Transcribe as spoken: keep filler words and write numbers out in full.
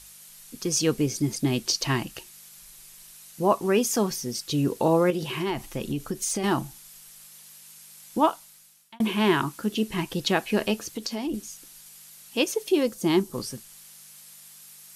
does your business need to take? What resources do you already have that you could sell? What and how could you package up your expertise? Here's a few examples of